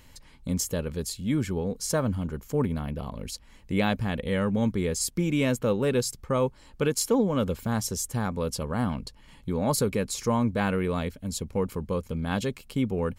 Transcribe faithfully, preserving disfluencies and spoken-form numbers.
instead of its usual seven hundred forty-nine dollars. The iPad Air won't be as speedy as the latest Pro, but it's still one of the fastest tablets around. You'll also get strong battery life and support for both the Magic Keyboard